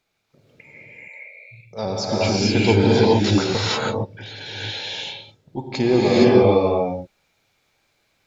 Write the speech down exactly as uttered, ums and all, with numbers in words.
Ah, ce que tu veux, fais-toi plaisir en tout cas. Ok, bah,